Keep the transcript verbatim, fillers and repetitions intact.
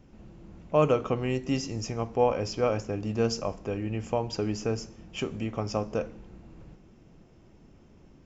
all the communities in Singapore as well as the leaders of the uniformed services should be consulted